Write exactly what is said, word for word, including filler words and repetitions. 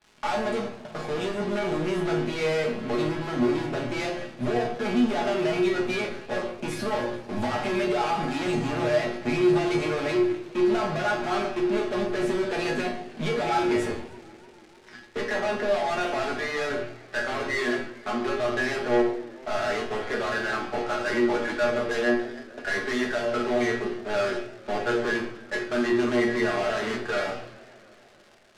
आज मतलब हॉलीवुड में मूवीज बनती है, बॉलीवुड में मूवीज बनती है, वो कहीं ज्यादा महंगी होती है। और इसरो वाकई में जो आप रियल हीरो है, रियल वाली हीरो नहीं, इतना बड़ा काम इतने कम पैसे में कर लेते हैं, ये कमाल कैसे? ये कमाल का हमारा भारतीय टेक्नोलॉजी है। हम जो चाहते हैं तो ये पोस्ट के बारे में हमको सही बहुत विचार करते हैं, कैसे ये कर सकूँ, ये एक्सपेंडिचर में इसी हमारा एक